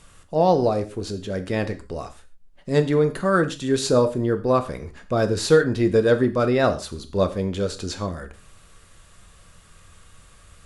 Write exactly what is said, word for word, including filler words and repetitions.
All life was a gigantic bluff, and you encouraged yourself in your bluffing by the certainty that everybody else was bluffing just as hard.